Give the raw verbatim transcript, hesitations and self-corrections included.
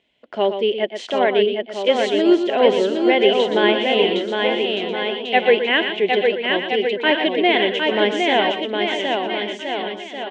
Difficulty at starting is smoothed over, ready to my hand, my hand. Every after difficulty I could manage for myself, myself, myself.